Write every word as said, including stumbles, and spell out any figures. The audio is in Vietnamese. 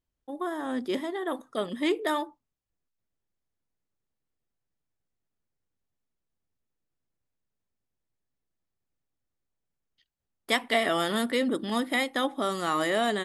Không có, chị thấy nó đâu có cần thiết đâu. Chắc kèo là nó kiếm được mối khác tốt hơn rồi á,